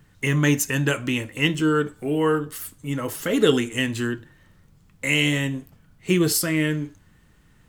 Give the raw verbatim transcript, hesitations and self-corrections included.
inmates end up being injured or, you know, fatally injured. And he was saying